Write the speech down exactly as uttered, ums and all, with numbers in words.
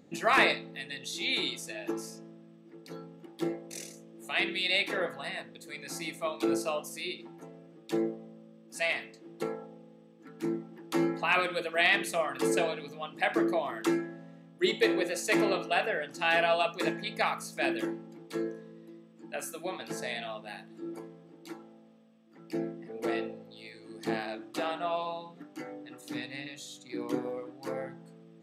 Try it. And then she says, find me an acre of land between the sea foam and the salt sea. Sand. Plow it with a ram's horn and sow it with one peppercorn. Reap it with a sickle of leather and tie it all up with a peacock's feather. That's the woman saying all that. And when you have done all and finished your work,